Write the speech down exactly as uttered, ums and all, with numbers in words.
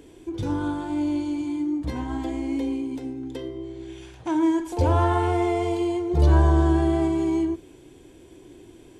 Time, time, and it's time.